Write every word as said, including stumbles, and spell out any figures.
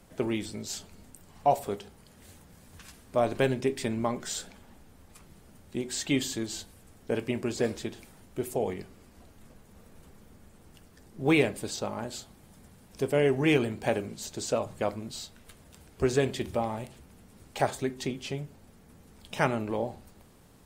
the reasons offered by the Benedictine monks, the excuses that have been presented before you. We emphasise the very real impediments to self-governance presented by Catholic teaching, canon law,